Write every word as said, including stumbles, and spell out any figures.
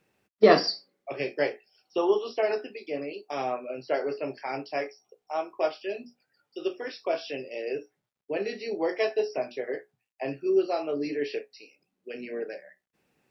Yes. Okay, great. So we'll just start at the beginning um, and start with some context um, questions. So the first question is, when did you work at the center, and who was on the leadership team when you were there?